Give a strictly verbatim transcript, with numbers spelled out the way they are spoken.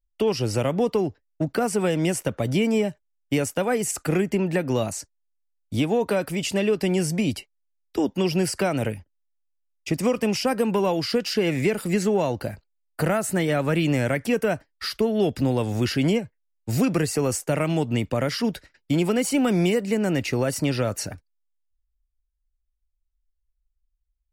тоже заработал, указывая место падения и оставаясь скрытым для глаз. Его, как вечнолета, не сбить. Тут нужны сканеры. Четвертым шагом была ушедшая вверх визуалка. Красная аварийная ракета, что лопнула в вышине, выбросила старомодный парашют и невыносимо медленно начала снижаться.